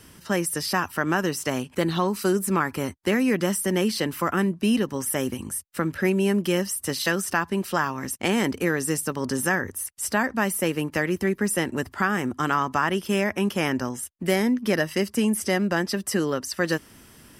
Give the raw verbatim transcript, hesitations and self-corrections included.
place to shop for Mother's Day than Whole Foods Market. They're your destination for unbeatable savings, from premium gifts to show-stopping flowers and irresistible desserts. Start by saving thirty-three percent with Prime on all body care and candles. Then get a fifteen stem bunch of tulips for just